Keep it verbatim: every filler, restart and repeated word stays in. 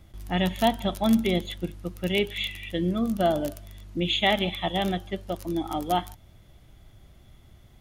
Арафаҭ аҟынтәи ацәқәырԥақәа реиԥш шәанылбаалак, Мешьари Ҳарам аҭыԥ аҟны Аллаҳ